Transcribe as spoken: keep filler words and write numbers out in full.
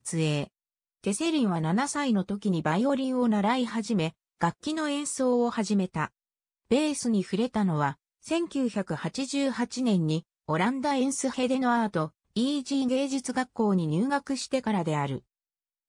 影。テセリンはななさいの時にバイオリンを習い始め、楽器の演奏を始めた。ベースに触れたのは、せんきゅうひゃくはちじゅうはちねんにオランダエンスヘデのアート、イージー芸術学校に入学してからである。